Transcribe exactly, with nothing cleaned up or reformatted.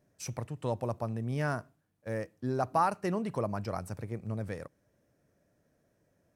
soprattutto dopo la pandemia, eh, la parte, non dico la maggioranza perché non è vero,